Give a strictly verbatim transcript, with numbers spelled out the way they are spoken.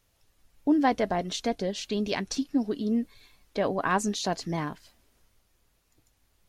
Unweit der beiden Städte stehen die antiken Ruinen der Oasenstadt Merv.